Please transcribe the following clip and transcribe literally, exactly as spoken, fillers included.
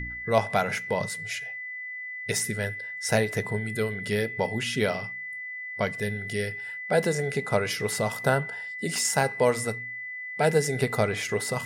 راه براش باز میشه. استیون سری تکون میده و میگه باهوشیا. باگدن میگه بعد از اینکه کارش رو ساختم یک صد بار زد... بعد از اینکه کارش رو ساختم